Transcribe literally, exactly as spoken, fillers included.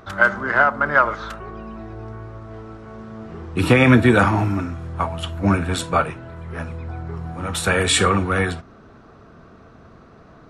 As we have many others. He came into the home and I was appointed his buddy. And went upstairs, showed him where his